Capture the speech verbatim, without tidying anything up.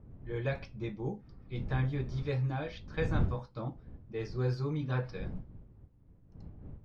Le lac d'Ebo est un lieu d'hivernage très important des oiseaux migrateurs.